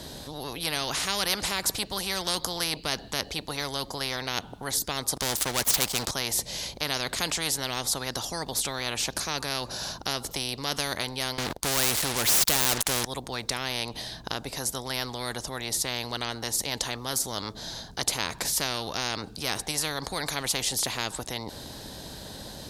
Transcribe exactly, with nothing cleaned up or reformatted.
you know, how it impacts people here locally, but that people here locally are not responsible for what's taking place in other countries. And then also we had the horrible story out of Chicago of the mother and young boy who were stabbed, the little boy dying uh, because the landlord, authority is saying, went on this anti-Muslim attack. So, um, yeah, these are important conversations to have within